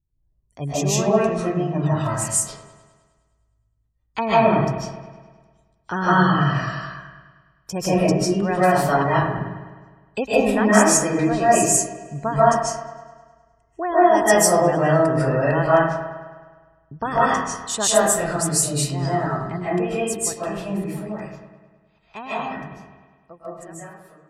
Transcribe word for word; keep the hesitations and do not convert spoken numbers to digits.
Enjoy trimming the harvest. And, ah, take, take a deep, deep breath, breath on that one. It can nicely replace, but, well, well that's all well and good, but, but shuts, shuts the conversation down and negates what came before it, and opens up for